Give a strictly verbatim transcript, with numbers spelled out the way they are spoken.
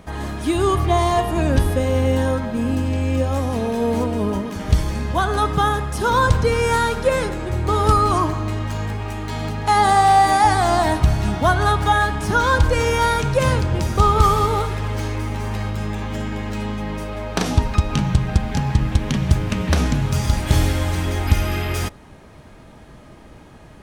You've never failed me, oh. Wala bang tó di ayé mi mú, eh. Wala bang tó di ayé mi mú.